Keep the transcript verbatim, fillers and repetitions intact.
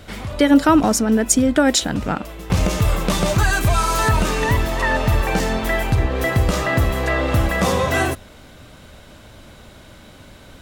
deren Traumauswanderziel Deutschland war.